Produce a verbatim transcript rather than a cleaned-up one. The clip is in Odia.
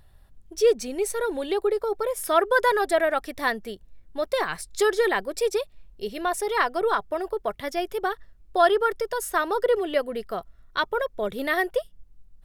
ଯିଏ ଜିନିଷର ମୂଲ୍ୟଗୁଡ଼ିକ ଉପରେ ସର୍ବଦା ନଜର ରଖିଥାନ୍ତି, ମୋତେ ଆଶ୍ଚର୍ଯ୍ୟ ଲାଗୁଛି ଯେ ଏହି ମାସରେ ଆଗରୁ ଆପଣଙ୍କୁ ପଠାଯାଇଥିବା ପରିବର୍ତ୍ତିତ ସାମଗ୍ରୀ ମୂଲ୍ୟଗୁଡ଼ିକ ଆପଣ ପଢ଼ିନାହାନ୍ତି।